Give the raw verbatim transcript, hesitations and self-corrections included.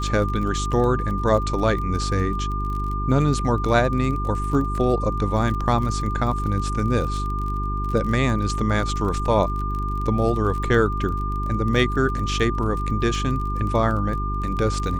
have been restored and brought to light in this age, none is more gladdening or fruitful of divine promise and confidence than this, that man is the master of thought, the molder of character, and the maker and shaper of condition, environment, and destiny.